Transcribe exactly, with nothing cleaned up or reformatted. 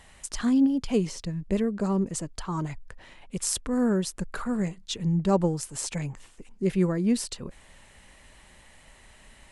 This tiny taste of bitter gum is a tonic. It spurs the courage and doubles the strength if you are used to it.